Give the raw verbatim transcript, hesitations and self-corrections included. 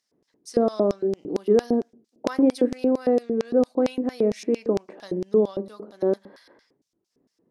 就我觉得关键就是因为我觉得婚姻它也是一种承诺，就可能